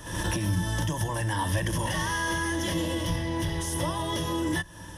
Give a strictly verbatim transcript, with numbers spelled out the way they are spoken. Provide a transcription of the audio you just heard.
Kým dovolená ve dvou.